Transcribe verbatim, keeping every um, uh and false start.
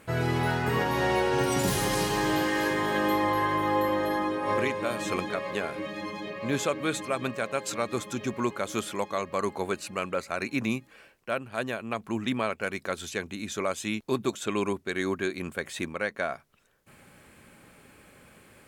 Berita selengkapnya. New South Wales telah mencatat seratus tujuh puluh kasus lokal baru covid sembilan belas hari ini dan hanya enam puluh lima dari kasus yang diisolasi untuk seluruh periode infeksi mereka.